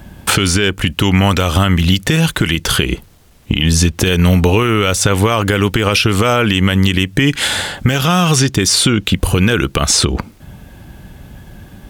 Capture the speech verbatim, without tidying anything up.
faisaient plutôt mandarin militaire que lettrés. Ils étaient nombreux à savoir galoper à cheval et manier l'épée, mais rares étaient ceux qui prenaient le pinceau.